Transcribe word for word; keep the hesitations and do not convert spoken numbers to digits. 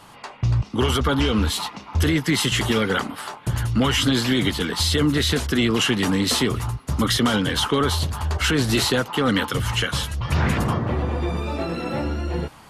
Грузоподъемность три тысячи килограммов. Мощность двигателя семьдесят три лошадиные силы. Максимальная скорость шестьдесят километров в час.